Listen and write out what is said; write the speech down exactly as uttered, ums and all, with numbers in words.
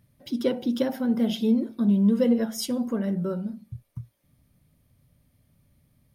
Pika Pika Fantagine en une nouvelle version pour l'album.